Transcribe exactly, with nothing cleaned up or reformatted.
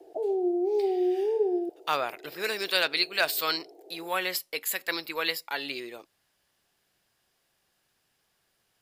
A ver, los primeros minutos de la película son iguales, exactamente iguales al libro.